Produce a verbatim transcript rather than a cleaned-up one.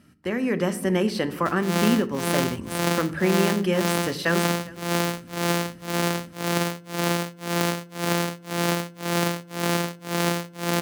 They're your destination for unbeatable savings, from premium gifts to shows.